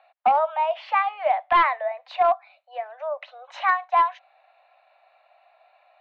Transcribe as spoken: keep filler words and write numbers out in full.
峨眉山月半轮秋，影入平羌江。